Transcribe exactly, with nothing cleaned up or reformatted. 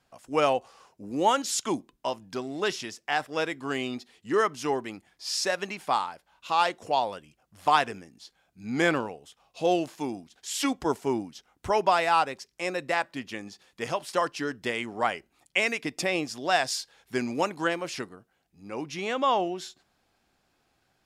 Well, one scoop of delicious Athletic Greens, you're absorbing seventy-five high-quality vitamins, minerals, whole foods, superfoods, probiotics, and adaptogens to help start your day right. And it contains less than one gram of sugar, no G M Os,